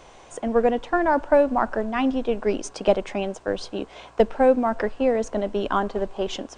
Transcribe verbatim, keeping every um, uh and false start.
And we're going to turn our probe marker ninety degrees to get a transverse view. The probe marker here is going to be onto the patient's